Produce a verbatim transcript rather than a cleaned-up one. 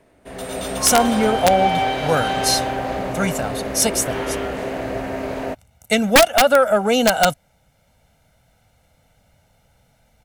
Some year old words. three thousand, six thousand. In what other arena of